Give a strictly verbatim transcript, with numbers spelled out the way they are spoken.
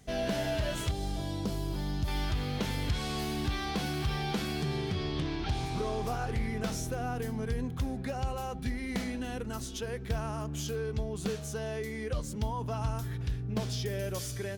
Browari na starym rynku, gala diner nas czeka. Przy muzyce i rozmowach noc się rozkręca.